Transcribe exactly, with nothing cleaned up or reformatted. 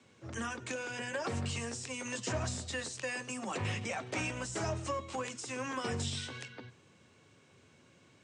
Not good enough, can't seem to trust just anyone. Yeah, I beat myself up way too much.